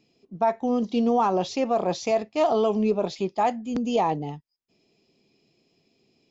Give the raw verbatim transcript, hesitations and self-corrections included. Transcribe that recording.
Va continuar la seva recerca a la Universitat d'Indiana.